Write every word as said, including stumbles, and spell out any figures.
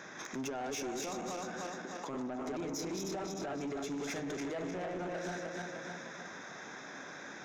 Già sceso, con batteria inserita da millecinquecento litri a terra,